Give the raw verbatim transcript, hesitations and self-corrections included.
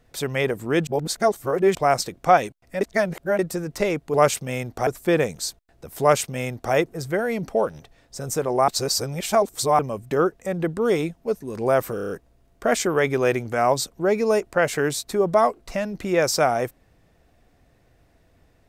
Are made of rigid plastic pipe and integrated to the tape with flush main pipe fittings. The flush main pipe is very important since it allows us in the shelf bottom of dirt and debris with little effort. Pressure regulating valves regulate pressures to about ten P S I.